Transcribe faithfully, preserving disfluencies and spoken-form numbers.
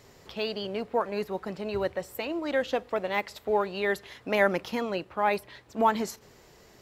Katie, Newport News will continue with the same leadership for the next four years. Mayor McKinley Price won his